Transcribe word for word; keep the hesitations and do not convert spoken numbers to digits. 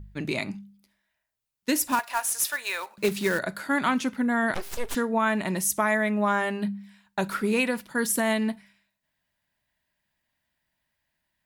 human being. This podcast is for you if you're a current entrepreneur, a future one, an aspiring one, a creative person.